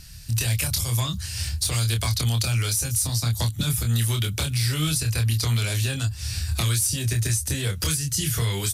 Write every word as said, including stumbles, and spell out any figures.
était à quatre-vingts. Sur la départementale sept cent cinquante-neuf au niveau de Pas-de-Jeu, cet habitant de la Vienne a aussi été testé positif au